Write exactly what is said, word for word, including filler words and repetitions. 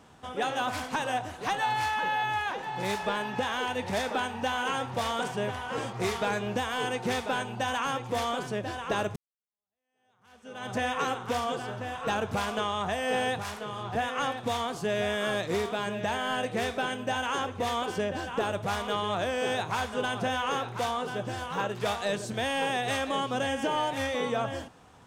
یالا هله هله ای بندر که بندر عباسه ای بندر که بندر عباسه در حضرت عباس در پناه عباس ای بندر که بندر عباس در پناه حضرت عباس هر جا اسم امام رضا میاد